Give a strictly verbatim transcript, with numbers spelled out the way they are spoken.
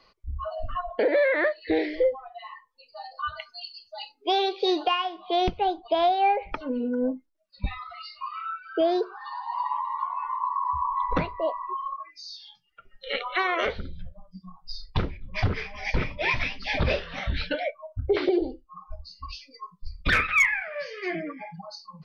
See, see that, see right there? Mm-hmm. See? What's it? Uh-uh.